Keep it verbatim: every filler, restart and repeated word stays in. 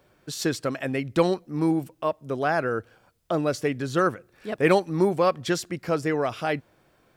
system, and they don't move up the ladder unless they deserve it. Yep. They don't move up just because they were a high